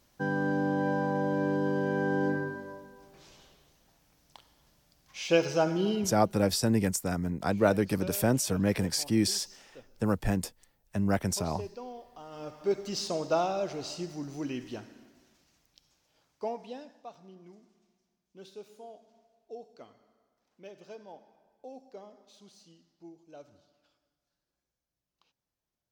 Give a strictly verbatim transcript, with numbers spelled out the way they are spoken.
It's out that I've sinned against them, and I'd rather give a defense or make an excuse than repent and reconcile.